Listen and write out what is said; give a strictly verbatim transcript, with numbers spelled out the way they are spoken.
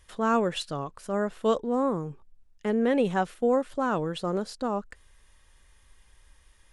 Flower stalks are a foot long, and many have four flowers on a stalk.